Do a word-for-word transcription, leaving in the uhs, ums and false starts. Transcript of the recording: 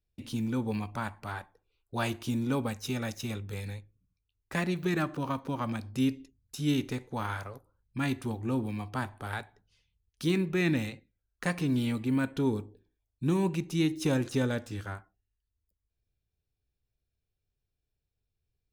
i kin lobo mapatpat wa i kin lobo acel acel bene. Kadi bedo apoka apoka madit tye i tekwaro ma itwok lobo mapatpat. Gin bene ka king'iyogi matut nongo gitye cal cal atika.